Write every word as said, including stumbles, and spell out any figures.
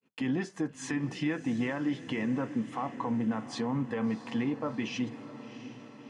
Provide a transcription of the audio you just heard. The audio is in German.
Gelistet sind hier die jährlich geänderten Farbkombinationen der mit Kleber beschichteten